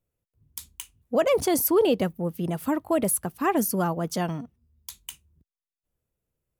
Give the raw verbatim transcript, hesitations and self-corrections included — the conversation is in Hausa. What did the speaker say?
Waɗancan su ne dabbobi na farko da suka fara zuwa wajen.